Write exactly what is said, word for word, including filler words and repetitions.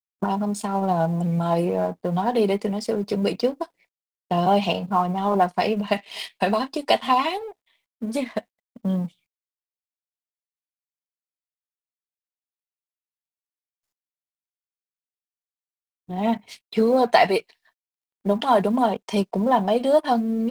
Qua hôm sau là mình mời, ờ, tụi nó đi để tụi nó s chuẩn bị trước á. Trời ơi, hẹn hò nhau là phải phải phải báo trước cả tháng chứ. Ừm. À, chưa, tại vì đúng rồi, đúng rồi, thì cũng là mấy đứa thân